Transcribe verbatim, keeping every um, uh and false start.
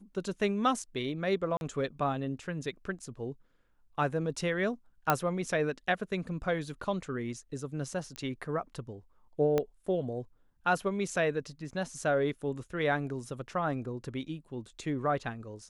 that a thing must be may belong to it by an intrinsic principle, either material, as when we say that everything composed of contraries is of necessity corruptible, or formal, as when we say that it is necessary for the three angles of a triangle to be equal to two right angles.